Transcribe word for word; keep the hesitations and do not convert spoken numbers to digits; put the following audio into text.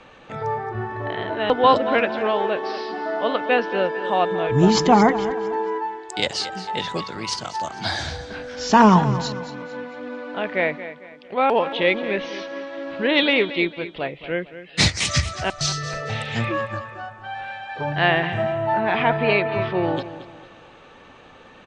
And then while the credits roll, let's... Oh look, there's the hard mode. Restart? Yes, it's called the restart button. Sounds. Okay. We're watching this really stupid playthrough. uh, uh, happy April Fool.